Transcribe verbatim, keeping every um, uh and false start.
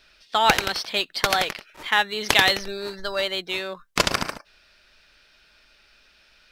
thought it must take to, like, have these guys move the way they do.